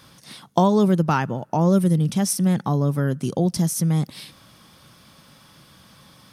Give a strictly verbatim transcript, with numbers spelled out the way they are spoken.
all over the Bible, all over the New Testament, all over the Old Testament.